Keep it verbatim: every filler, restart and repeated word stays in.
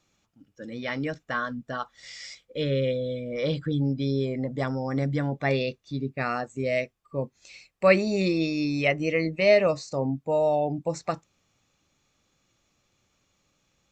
appunto negli anni ottanta e, e quindi ne abbiamo, ne abbiamo parecchi di casi, ecco. Poi, a dire il vero, sto un po', un po' spazzando